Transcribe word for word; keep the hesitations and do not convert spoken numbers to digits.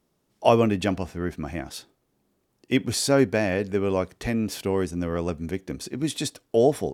I wanted to jump off the roof of my house. It was so bad. There were like ten stories and there were eleven victims. It was just awful.